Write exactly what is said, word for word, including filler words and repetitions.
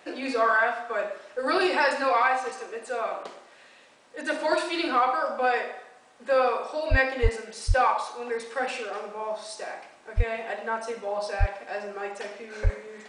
use R F, but it really has no eye system. It's a, it's a force-feeding hopper, but the whole mechanism stops when there's pressure on the ball stack. Okay, I did not say ball sack, as in Mike Tech P.